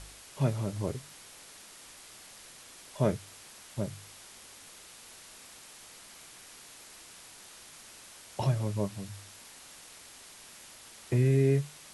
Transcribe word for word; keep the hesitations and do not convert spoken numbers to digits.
はいはいはい。はい。はい。はいはいはいはい。ええ